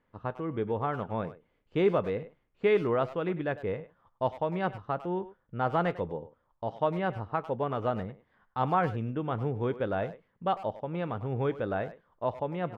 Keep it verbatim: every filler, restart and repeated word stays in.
ভাষাটোৰ ব্যৱহাৰ নহয়, সেইবাবে সেই ল'ৰা-ছোৱালীবিলাকে অসমীয়া ভাষাটো নাজানে ক'ব, অসমীয়া ভাষা ক'ব নাজানে, আমাৰ হিন্দু মানুহ হৈ পেলাই বা অসমীয়া মানুহ হৈ পেলাই অসমীয়া